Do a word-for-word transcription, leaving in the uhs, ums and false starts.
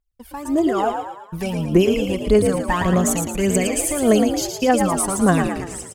faz melhor vender e representar a nossa empresa excelente e as nossas marcas.